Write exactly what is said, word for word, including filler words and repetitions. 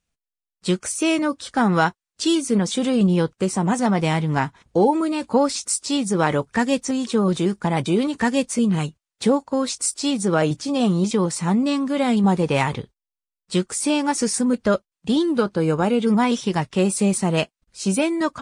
熟成の期間はチーズの種類によって様々であるが、おおむね硬質チーズはろっかげつ以上じゅうからじゅうにかげつ以内、超硬質チーズはいちねん以上さんねんぐらいまでである。熟成が進むとリンドと呼ばれる外皮が形成され、自然の皮